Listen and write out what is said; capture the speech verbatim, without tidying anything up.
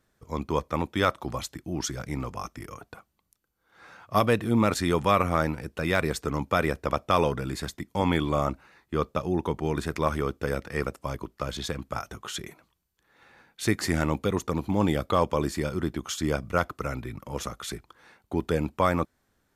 on tuottanut jatkuvasti uusia innovaatioita. Abed ymmärsi jo varhain, että järjestön on pärjättävä taloudellisesti omillaan, jotta ulkopuoliset lahjoittajat eivät vaikuttaisi sen päätöksiin. Siksi hän on perustanut monia kaupallisia yrityksiä Bragg-brändin osaksi, kuten painot